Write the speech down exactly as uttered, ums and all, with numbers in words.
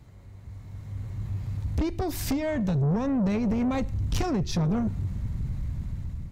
People feared that one day they might kill each other.